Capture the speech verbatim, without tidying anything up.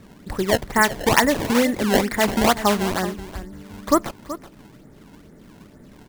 Projekttag für alle Schulen im Landkreis Nordhausen an. Kurz, kurz